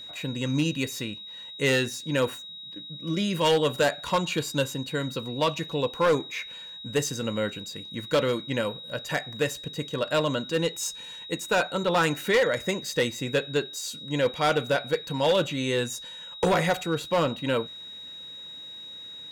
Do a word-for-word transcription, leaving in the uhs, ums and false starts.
the immediacy is, you know, f- leave all of that consciousness in terms of logical approach. This is an emergency. You've got to, you know, attack this particular element. And it's it's that underlying fear, I think, Stacey, that that's, you know, part of that victimology is, oh, I have to respond, you know.